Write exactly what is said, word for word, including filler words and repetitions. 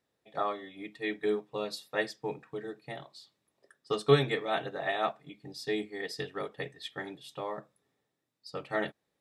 all your YouTube, Google Plus, Facebook, and Twitter accounts. So let's go ahead and get right into the app. You can see here it says rotate the screen to start. So turn it